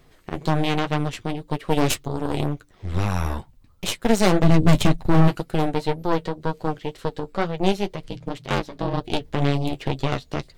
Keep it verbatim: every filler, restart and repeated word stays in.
nem tudom milyen neve most mondjuk, hogy hogyan spóroljunk. Wow. És akkor az emberek becsekkolnak a különböző boltokból konkrét fotókkal, hogy nézzétek, itt most ez a dolog éppen ennyi, úgyhogy gyertek.